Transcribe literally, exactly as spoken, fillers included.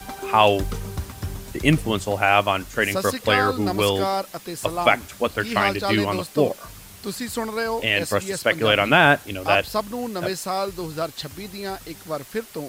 how the influence will have on trading for a player who will affect what they're trying to do on the floor. And for us to speculate on that, you know, that, that